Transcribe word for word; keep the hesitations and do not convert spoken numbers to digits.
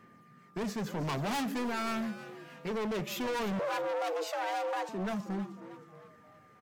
This is for my wife and I. They're going to make sure and nothing.